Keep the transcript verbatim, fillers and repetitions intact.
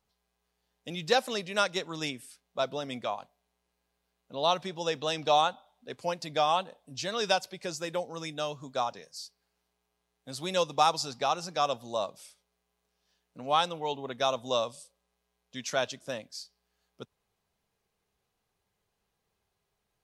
And you definitely do not get relief by blaming God. And a lot of people, they blame God. They point to God. And generally, that's because they don't really know who God is. As we know, the Bible says God is a God of love. And why in the world would a God of love do tragic things?